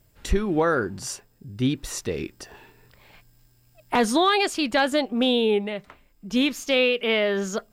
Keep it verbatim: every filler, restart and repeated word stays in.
Two words, deep state. As long as he doesn't mean deep state is